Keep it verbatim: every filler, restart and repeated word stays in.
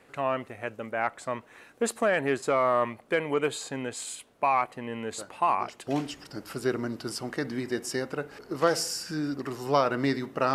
time to head them back some. This plant has um, been with us in this spot and in this pot. Os pontos, portanto, fazer a manutenção que é devida, etcétera, vai se revelar a médio prazo